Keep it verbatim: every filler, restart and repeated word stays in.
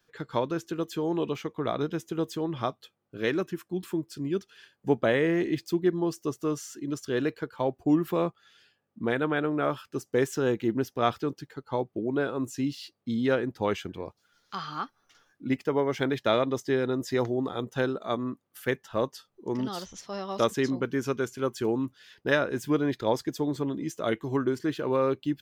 Kakaodestillation oder Schokoladedestillation hat relativ gut funktioniert, wobei ich zugeben muss, dass das industrielle Kakaopulver meiner Meinung nach das bessere Ergebnis brachte und die Kakaobohne an sich eher enttäuschend war. Aha. Liegt aber wahrscheinlich daran, dass die einen sehr hohen Anteil an Fett hat und genau, das ist vorher rausgezogen. Das eben bei dieser Destillation, naja, es wurde nicht rausgezogen, sondern ist alkohollöslich, aber gibt